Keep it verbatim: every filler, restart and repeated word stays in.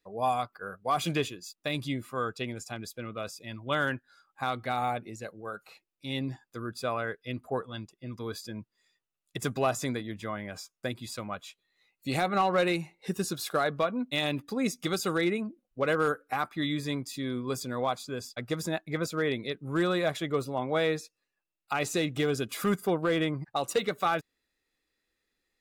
a walk, or washing dishes. Thank you for taking this time to spend with us and learn how God is at work in the Root Cellar, in Portland, in Lewiston. It's a blessing that you're joining us. Thank you so much. If you haven't already, hit the subscribe button and please give us a rating. Whatever app you're using to listen or watch this, uh, give us an, give us a rating. It really actually goes a long ways. I say give us a truthful rating. I'll take a five.